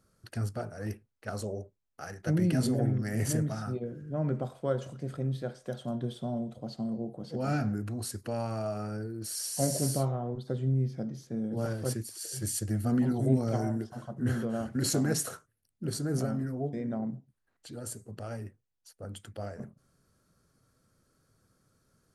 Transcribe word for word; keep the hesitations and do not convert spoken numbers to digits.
quinze balles, allez, quinze euros. Allez, t'as payé Oui, mais quinze euros, même, mais c'est même si. pas. euh, Non, mais parfois, je crois que les frais universitaires sont à deux cents ou trois cents euros, quoi. C'est Ouais, pas. mais bon, c'est pas. Quand on c'est- compare à- aux États-Unis, ça, c'est Ouais, parfois c'est c'est- c'est des vingt mille trente euros mille, euh, quarante, le, cinquante le, mille dollars le par an. semestre. Le semestre, vingt Voilà, mille c'est euros. énorme. Tu vois, c'est pas pareil. C'est pas du tout pareil.